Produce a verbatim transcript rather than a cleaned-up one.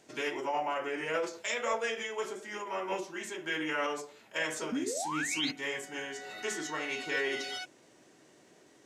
to date with all my videos, and I'll leave you with a few of my most recent videos and some of these sweet, sweet dance moves. This is Rainy Cage.